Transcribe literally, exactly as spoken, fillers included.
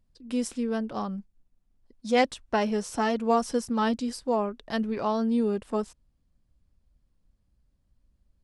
Gisli went on. Yet by his side was his mighty sword, and we all knew it, for